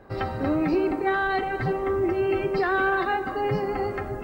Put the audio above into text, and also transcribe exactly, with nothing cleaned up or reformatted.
तू ही प्यार तू ही चाहत